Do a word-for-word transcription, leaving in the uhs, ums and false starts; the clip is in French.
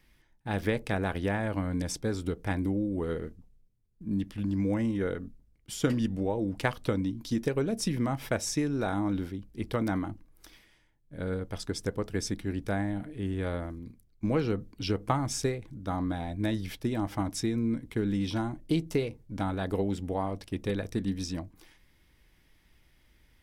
avec à l'arrière une espèce de panneau, euh, ni plus ni moins euh, semi-bois ou cartonné, qui était relativement facile à enlever, étonnamment, euh, parce que c'était pas très sécuritaire. Et euh, moi, je, je pensais, dans ma naïveté enfantine, que les gens étaient dans la grosse boîte qui était la télévision.